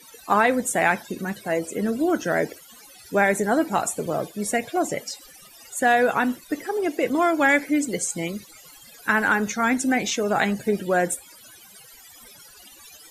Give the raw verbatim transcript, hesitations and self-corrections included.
I would say I keep my clothes in a wardrobe, whereas in other parts of the world you say closet. So I'm becoming a bit more aware of who's listening, and I'm trying to make sure that I include words